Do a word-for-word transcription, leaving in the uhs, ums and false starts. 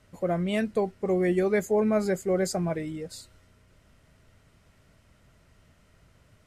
El mejoramiento proveyó de formas de flores amarillas.